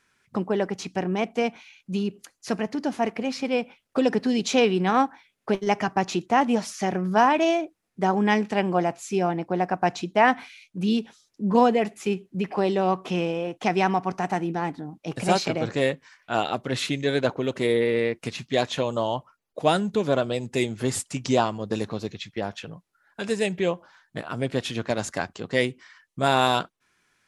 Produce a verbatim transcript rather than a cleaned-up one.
con quello che ci permette di soprattutto far crescere quello che tu dicevi, no? Quella capacità di osservare da un'altra angolazione, quella capacità di godersi di quello che, che abbiamo a portata di mano e esatto, crescere. Perché a, a prescindere da quello che, che ci piaccia o no, quanto veramente investighiamo delle cose che ci piacciono. Ad esempio, eh, a me piace giocare a scacchi, ok? Ma